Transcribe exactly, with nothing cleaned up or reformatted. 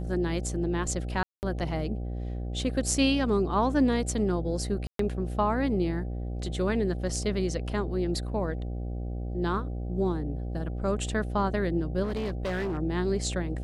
the knights in the massive castle at The Hague, she could see among all the knights and nobles who came from far and near to join in the festivities at Count William's court, not one that approached her father in nobility of bearing or manly strength.